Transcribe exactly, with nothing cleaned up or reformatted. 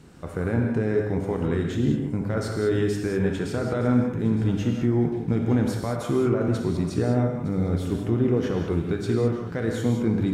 aferente conform legii, în caz că este necesar, dar în, în principiu noi punem spațiul la dispoziția uh, structurilor și autorităților care sunt